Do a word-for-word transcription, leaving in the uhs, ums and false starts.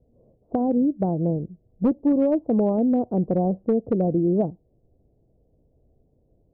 સારી બારમેન, ભૂતપૂર્વ સમોઆના આંતરરાષ્ટ્રીય ખેલાડી એવા